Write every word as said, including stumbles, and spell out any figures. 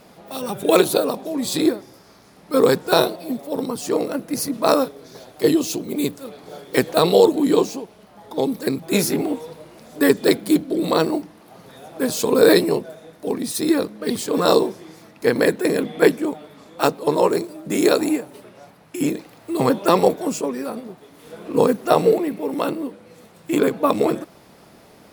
a la fuerza de la policía, pero esta información anticipada que ellos suministran, estamos orgullosos, contentísimos de este equipo humano de soledeños, policías, pensionados, que meten el pecho a honores día a día y nos estamos consolidando, los estamos uniformando y les vamos a